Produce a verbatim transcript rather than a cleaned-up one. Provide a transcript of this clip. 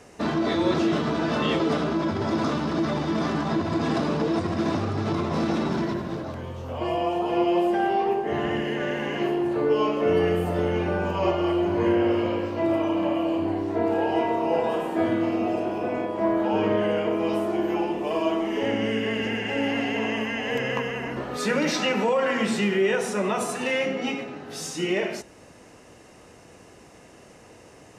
Вы очень милы. Всевышней волею Зевеса, наследник всех